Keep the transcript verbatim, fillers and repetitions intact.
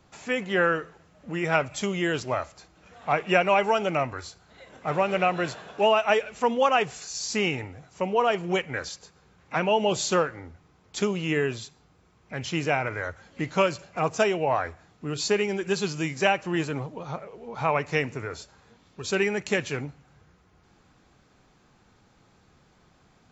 figure we have two years left. I, yeah, no, I've run the numbers. I've run the numbers. Well, I, I, from what I've seen, from what I've witnessed, I'm almost certain two years and she's out of there. Because, and I'll tell you why. We were sitting in the, this is the exact reason how I came to this. We're sitting in the kitchen.